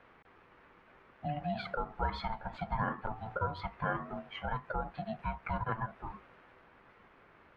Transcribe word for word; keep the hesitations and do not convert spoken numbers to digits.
Il disco può essere considerato un concept album su racconti di Edgar Allan Poe.